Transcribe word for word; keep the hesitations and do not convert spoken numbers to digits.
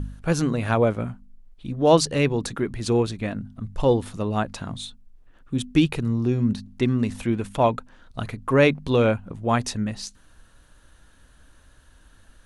Presently, however, he was able to grip his oars again and pull for the lighthouse, whose beacon loomed dimly through the fog like a great blur of whiter mist.